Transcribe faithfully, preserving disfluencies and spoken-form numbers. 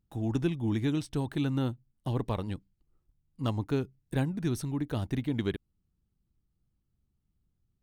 കൂടുതൽ ഗുളികകൾ സ്റ്റോക്കില്ലെന്ന് അവർ പറഞ്ഞു. നമുക്ക് രണ്ട് ദിവസം കൂടി കാത്തിരിക്കേണ്ടി വരും.